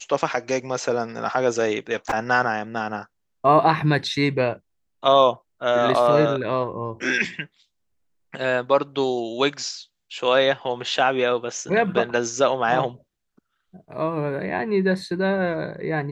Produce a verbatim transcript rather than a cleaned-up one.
مصطفى حجاج مثلا، حاجه زي بتاع النعنع يا منعنع. اه احمد شيبة. اه, آه, آه, الستايل اه اه. آه برضو ويجز شويه، هو مش شعبي قوي بس ويبقى بنلزقه اه معاهم. اه يعني ده ده يعني